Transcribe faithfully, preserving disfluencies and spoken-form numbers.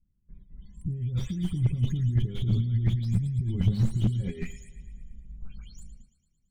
There's a frequent contributor to the magazine Hinduism Today.